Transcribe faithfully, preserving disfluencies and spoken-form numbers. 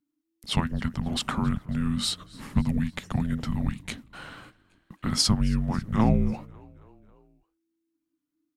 so I can get the most current news for the week going into the week. As some of you might know,